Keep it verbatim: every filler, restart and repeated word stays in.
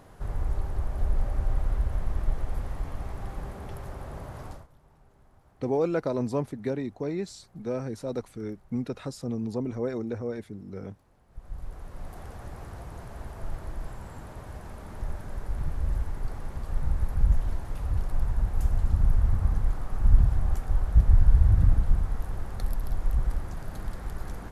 طب اقول لك على نظام في الجري كويس، ده هيساعدك في ان انت تحسن النظام الهوائي واللاهوائي في ال...